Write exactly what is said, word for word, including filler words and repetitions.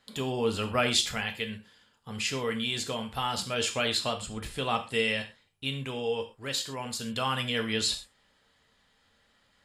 doors, a racetrack, and I'm sure in years gone past, most race clubs would fill up their indoor restaurants and dining areas